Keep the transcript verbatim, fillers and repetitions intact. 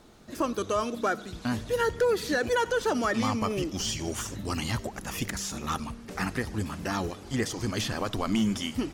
Ifa mtoto wangu papi. Eh. Binatosha, binatosha mwalimu. Mama papi usiofu. Bwana yako atafika salama. Anapeleka kule madawa ili asove maisha ya watu wa mingi. Hmm.